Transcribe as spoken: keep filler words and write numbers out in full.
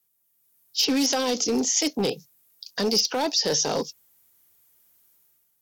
She resides in Sydney and describes herself